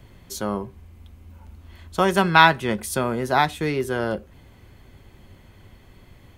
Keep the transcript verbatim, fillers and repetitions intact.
So, so it's a magic. So it's actually is a